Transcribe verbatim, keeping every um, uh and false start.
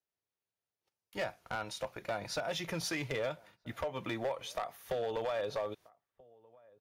Yeah, and stop it going. So as you can see here, you probably watched that fall away as I was